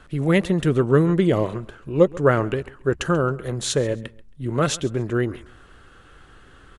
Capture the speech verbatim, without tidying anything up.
He went into the room beyond, looked round it, returned, and said, "You must have been dreaming."